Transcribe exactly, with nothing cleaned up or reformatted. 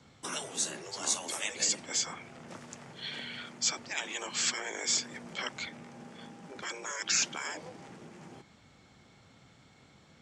Thousand was offended. Was habt ihr denn hier noch Feines? Ihr Pack Granatstein.